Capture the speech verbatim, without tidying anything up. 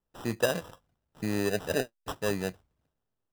plus tard, tu intéresses